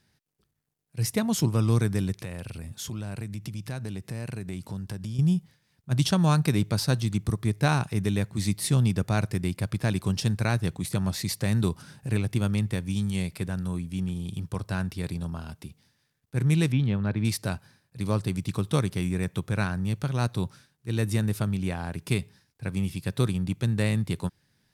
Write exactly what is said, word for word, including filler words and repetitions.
Restiamo sul valore delle terre, sulla redditività delle terre dei contadini, ma diciamo anche dei passaggi di proprietà e delle acquisizioni da parte dei capitali concentrati a cui stiamo assistendo relativamente a vigne che danno i vini importanti e rinomati. Per Mille Vigne è una rivista rivolta ai viticoltori che hai diretto per anni e hai parlato delle aziende familiari che, tra vinificatori indipendenti e con